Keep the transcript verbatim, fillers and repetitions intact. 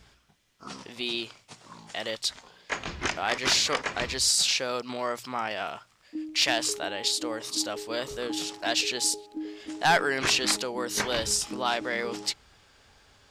V edit. I just showed I just showed more of my uh, chest that I store stuff with. There's that's just that room's just a worthless library with